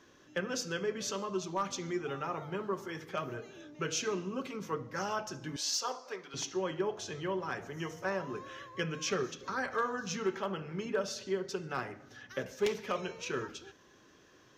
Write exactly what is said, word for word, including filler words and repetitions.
And listen, there may be some others watching me that are not a member of Faith Covenant, but you're looking for God to do something to destroy yokes in your life, in your family, in the church. I urge you to come and meet us here tonight at Faith Covenant Church.